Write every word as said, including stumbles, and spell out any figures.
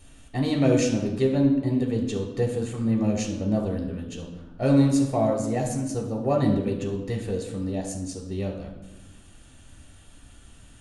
Any emotion of a given individual differs from the emotion of another individual, only insofar as the essence of the one individual differs from the essence of the other.